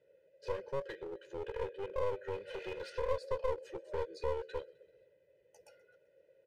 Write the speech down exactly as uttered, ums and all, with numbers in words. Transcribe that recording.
Sein Co-Pilot wurde Edwin Aldrin, für den es der erste Raumflug werden sollte.